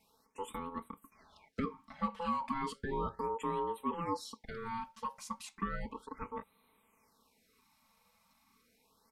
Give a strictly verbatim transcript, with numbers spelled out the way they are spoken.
to start with. But I hope you guys are enjoying these videos, and click subscribe if you haven't.